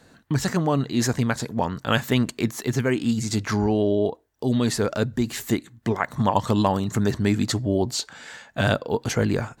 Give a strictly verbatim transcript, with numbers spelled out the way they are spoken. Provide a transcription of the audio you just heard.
My second one is a thematic one, and I think it's it's a very easy to draw almost a, a big, thick black marker line from this movie towards uh, Australia.